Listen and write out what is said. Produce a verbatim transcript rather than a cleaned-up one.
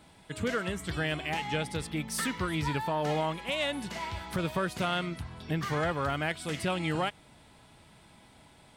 Your Twitter and Instagram at Just Us Geeks. Super easy to follow along. And for the first time in forever, I'm actually telling you right